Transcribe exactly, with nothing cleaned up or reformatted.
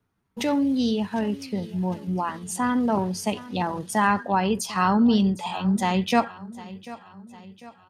好鍾意去屯門環山路食油炸鬼炒麵艇仔粥